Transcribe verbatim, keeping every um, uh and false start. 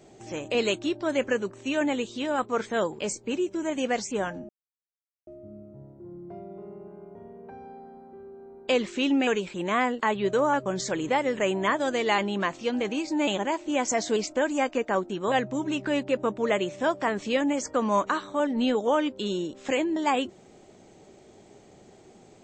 C. El equipo de producción eligió a Porzou, espíritu de diversión. El filme original ayudó a consolidar el reinado de la animación de Disney gracias a su historia que cautivó al público y que popularizó canciones como A Whole New World y Friend Like.